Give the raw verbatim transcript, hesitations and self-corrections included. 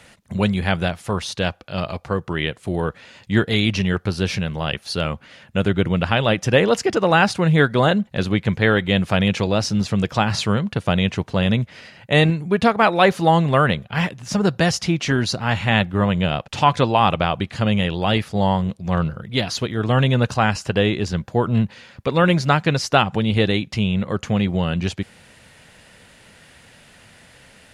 when you have that first step uh, appropriate for your age and your position in life. So another good one to highlight today. Let's get to the last one here, Glenn, as we compare again financial lessons from the classroom to financial planning. And we talk about lifelong learning. I had, some of the best teachers I had growing up talked a lot about becoming a lifelong learner. Yes, what you're learning in the class today is important, but learning's not going to stop when you hit eighteen or twenty-one just because